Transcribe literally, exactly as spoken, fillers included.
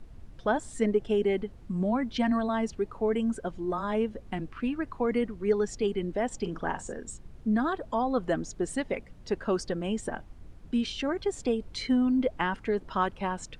plus syndicated more generalized recordings of live and pre-recorded real estate investing classes, not all of them specific to Costa Mesa. Be sure to stay tuned after the podcast